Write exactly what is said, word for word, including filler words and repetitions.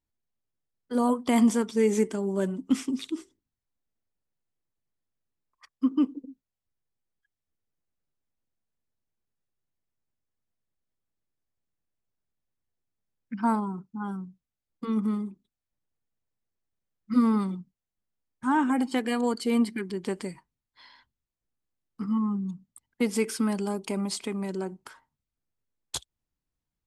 Log ten सबसे easy था, one. हाँ हाँ। हम्म हम्म। हम्म। हाँ, हर जगह वो चेंज कर देते थे। हम्म। फिजिक्स में अलग, केमिस्ट्री में अलग।